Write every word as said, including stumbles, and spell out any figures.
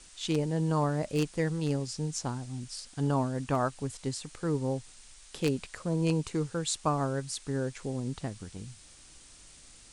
She and Honora ate their meals in silence, Honora dark with disapproval, Kate clinging to her spar of spiritual integrity.